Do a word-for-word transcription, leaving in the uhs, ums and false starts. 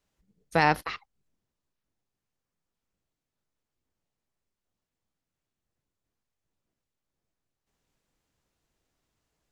ف ف-